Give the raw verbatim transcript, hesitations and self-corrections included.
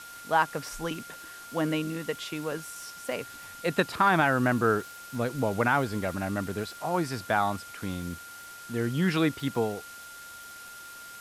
lack of sleep when they knew that she was safe. At the time, I remember, like, well, when I was in government, I remember there's always this balance between, there are usually people